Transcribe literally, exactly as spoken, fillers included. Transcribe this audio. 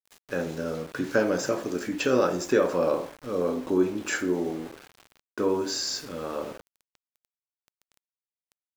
and uh, prepare myself for the future lah, instead of uh, uh, going through those uh,